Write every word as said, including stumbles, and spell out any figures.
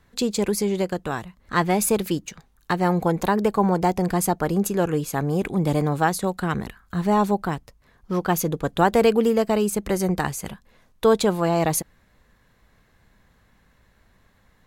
ce-i ceruse judecătoarea. Avea serviciu. Avea un contract de comodat în casa părinților lui Samir, unde renovase o cameră. Avea avocat. Jucase după toate regulile care îi se prezentaseră. Tot ce voia era să...